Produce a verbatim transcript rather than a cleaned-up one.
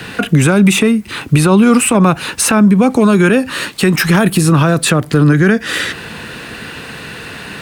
Güzel bir şey. Biz alıyoruz ama sen bir bak ona göre. Çünkü herkesin hayat şartlarına göre